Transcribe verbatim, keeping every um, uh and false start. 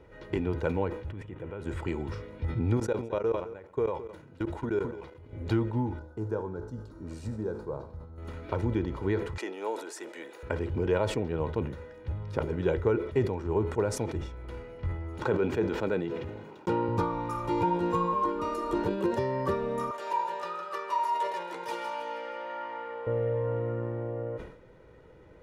et notamment avec tout ce qui est à base de fruits rouges. Nous avons alors un accord de couleur, de goût et d'aromatique jubilatoire. À vous de découvrir toutes les nuances de ces bulles, avec modération bien entendu, car l'abus d'alcool est dangereux pour la santé. Très bonne fête de fin d'année.